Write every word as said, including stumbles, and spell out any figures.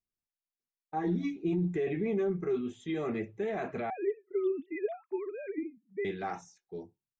Allí intervino en producciones teatrales producidas por David Belasco.